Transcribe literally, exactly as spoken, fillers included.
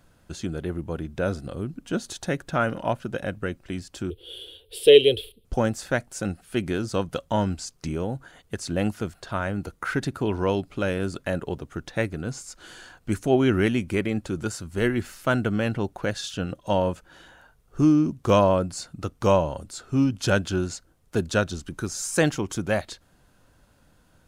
assume that everybody does know, but just take time after the ad break, please, to salient points, facts and figures of the arms deal, its length of time, the critical role players and or the protagonists, before we really get into this very fundamental question of who guards the guards, who judges the judges, because central to that